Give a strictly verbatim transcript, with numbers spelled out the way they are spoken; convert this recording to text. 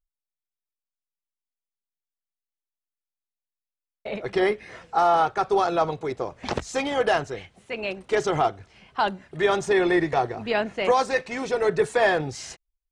Okay? Uh, katuwaan lamang po ito. Singing or dancing? Singing. Kiss or hug? Hug. Beyonce or Lady Gaga? Beyonce. Prosecution or defense?